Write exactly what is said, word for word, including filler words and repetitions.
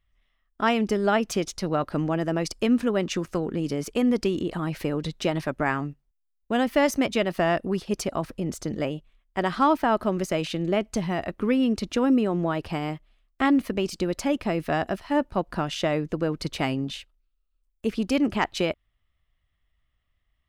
I am delighted to welcome one of the most influential thought leaders in the D E I field, Jennifer Brown. When I first met Jennifer, we hit it off instantly, and a half-hour conversation led to her agreeing to join me on Why Care and for me to do a takeover of her podcast show, The Will to Change. If you didn't catch it,